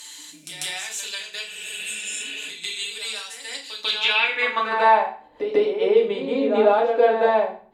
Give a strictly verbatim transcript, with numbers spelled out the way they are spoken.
Gas cylinder delivery आस्ते पंजाह रुपए मंगदा है ते एह मिगी निराश करदा है।